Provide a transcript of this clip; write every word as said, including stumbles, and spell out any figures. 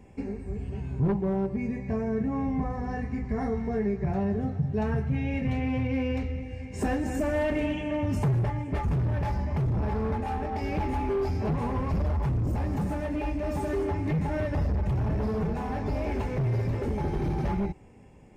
महावीर तारो मार्ग कामणगारो लागे रे संसारी नु संग तारो लागे रे संसारी नु संग तारो लागे रे।